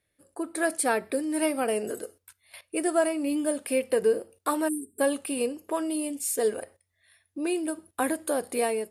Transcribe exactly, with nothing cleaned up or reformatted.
குற்றச்சாட்டு நிறைவடைந்தது. இதுவரை நீங்கள் கேட்டது அமரர் கல்கியின் பொன்னியின் செல்வன். மீண்டும் அடுத்த அத்தியாயத்தில்